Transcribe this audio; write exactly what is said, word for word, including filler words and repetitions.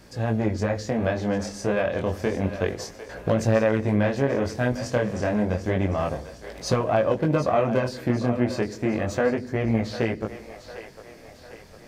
To have the exact same measurements so that it'll fit in place. Once I had everything measured, it was time to start designing the three D model. So I opened up Autodesk Fusion three sixty and started creating a shape